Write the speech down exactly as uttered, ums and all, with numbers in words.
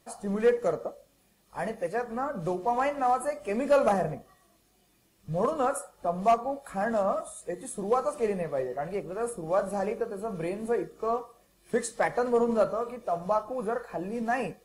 Stimulate करतं आणि त्याच्यातनं डोपामाइन नावाचं एक केमिकल बाहेर निघतं. म्हणूनच तंबाखू खाणं याची सुरुवातच केली नाही पाहिजे, कारण की एकदा सुरुवात झाली तर त्याचं ब्रेनचं इतकं फिक्स पॅटर्न बनून जातं की तंबाखू जर खाल्ली नाही